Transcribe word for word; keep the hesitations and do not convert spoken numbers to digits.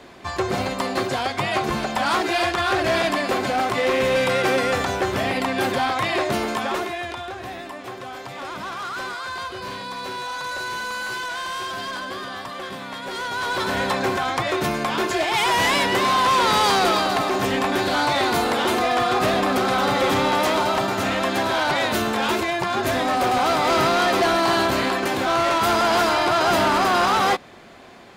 जागे जागे ना रैन न जागे, रैन न जागे, जागे ना रैन न जागे। रैन न जागे जागे ना, रैन न जागे जागे ना, रैन न जागे जागे ना, रैन न जागे।